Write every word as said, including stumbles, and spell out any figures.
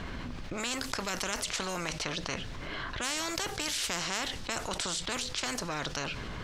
min kvadrat kilometrdir. Rayonda bir şəhər və otuz dörd kənd vardır.